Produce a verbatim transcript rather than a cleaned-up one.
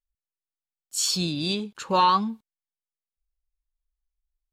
起床，